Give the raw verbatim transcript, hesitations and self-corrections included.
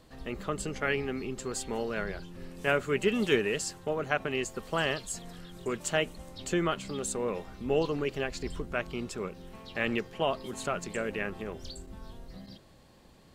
and concentrating them into a small area. Now if we didn't do this, what would happen is the plants would take too much from the soil, more than we can actually put back into it, and your plot would start to go downhill.